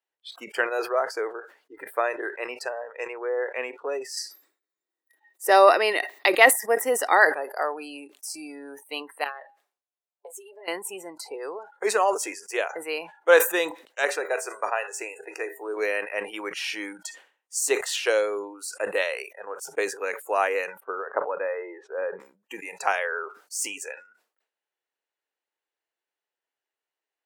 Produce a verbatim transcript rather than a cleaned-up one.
Just keep turning those rocks over. You could find her anytime, anywhere, any place. So, I mean, I guess what's his arc? Like, are we to think that, is he even in season two? He's in all the seasons, yeah. Is he? But I think, actually, I got some behind the scenes. I think they flew in and he would shoot six shows a day and would basically like fly in for a couple of days and do the entire season.